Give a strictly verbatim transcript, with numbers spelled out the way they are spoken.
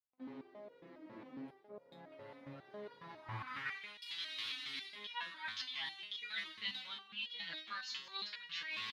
Arrest can be cured within one week in a first world country.